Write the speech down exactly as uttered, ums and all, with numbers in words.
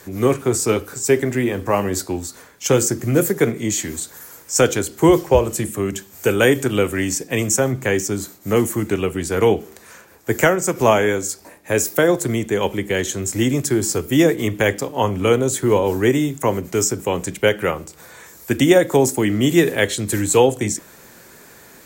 Noordkirk secondary and primary schools show significant issues such as poor quality food, delayed deliveries, and in some cases, no food deliveries at all. The current suppliers has failed to meet their obligations, leading to a severe impact on learners who are already from a disadvantaged background. The D A calls for immediate action to resolve these